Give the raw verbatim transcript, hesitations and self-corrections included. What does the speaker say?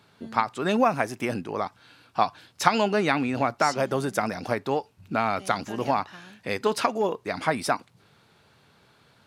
五趴。昨天万海是跌很多啦。好，长荣跟阳明的话，大概都是涨两块多，那涨幅的话，哎，都超过两趴以上。